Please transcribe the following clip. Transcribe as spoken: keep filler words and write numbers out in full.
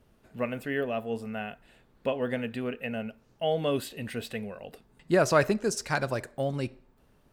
running through your levels and that, but we're going to do it in an almost interesting world. Yeah, so I think this kind of like only